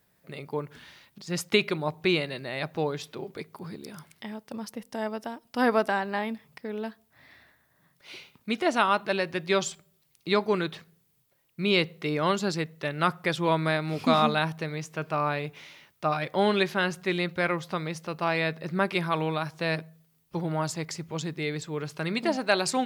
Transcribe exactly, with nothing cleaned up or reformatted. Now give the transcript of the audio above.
niin kun, se stigma pienenee ja poistuu pikkuhiljaa. Ehdottomasti toivotaan, toivotaan näin, kyllä. Miten sä ajattelet, että jos joku nyt miettii, on se sitten Nakke Suomeen mukaan lähtemistä tai, tai OnlyFans-tilin perustamista tai että et mäkin haluan lähteä puhumaan seksipositiivisuudesta, niin mitä sä tällä sun